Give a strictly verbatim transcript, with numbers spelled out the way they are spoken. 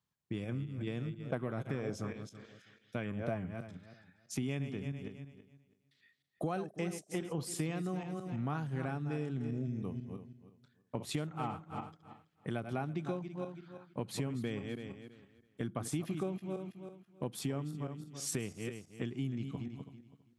Bien, bien, te acordaste de eso. Está bien, está bien. Siguiente. ¿Cuál es el océano más grande del mundo? Opción A, el Atlántico. Opción B, el Pacífico. Opción C, el Índico.